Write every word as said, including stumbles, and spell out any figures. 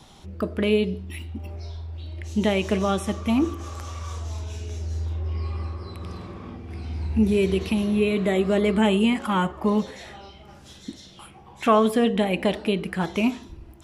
कपड़े डाई करवा सकते हैं। ये देखें, ये डाई वाले भाई हैं, आपको ट्राउज़र डाई करके दिखाते हैं।